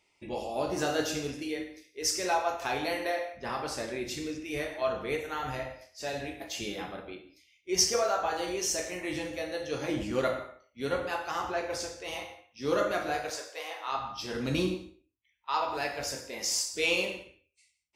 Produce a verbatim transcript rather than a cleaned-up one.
बहुत ही ज़्यादा अच्छी मिलती है। इसके अलावा थाईलैंड है जहाँ पर सैलरी अच्छी मिलती है, और वियतनाम है, सैलरी अच्छी है यहाँ पर भी। इसके बाद आप आ जाइए सेकंड रीजन के अंदर जो है यूरोप। यूरोप में आप कहाँ अप्लाई कर सकते हैं? यूरोप में अप्लाई कर सकते हैं आप जर्मनी, आप अप्लाई कर सकते हैं स्पेन,